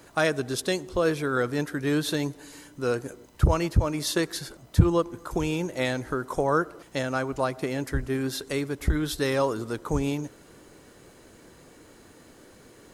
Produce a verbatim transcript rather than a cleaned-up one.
I had the distinct pleasure of introducing the twenty twenty-six Tulip Queen and her court, and I would like to introduce Ava Truesdale as the Queen.